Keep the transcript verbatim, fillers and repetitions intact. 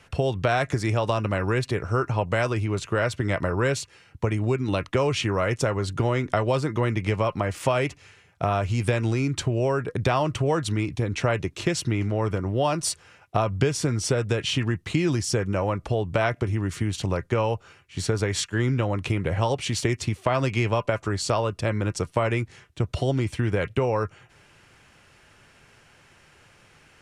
pulled back as he held onto my wrist. It hurt how badly he was grasping at my wrist, but he wouldn't let go, she writes. I was going, I wasn't going to give up my fight. Uh, he then leaned toward down towards me and tried to kiss me more than once. Uh, Bisson said that she repeatedly said no and pulled back, but he refused to let go. She says, I screamed. No one came to help. She states he finally gave up after a solid ten minutes of fighting to pull me through that door.